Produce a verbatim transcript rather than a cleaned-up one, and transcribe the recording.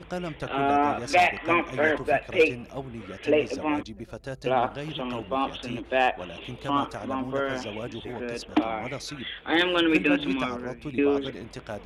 لم تكن لدي سابقا أي فكرة أو نية للزواج بفتاة غير قومية، ولكن كما تعلمون فالزواج هو قسمة ونصيب. بالبدء تعرضت لبعض الانتقادات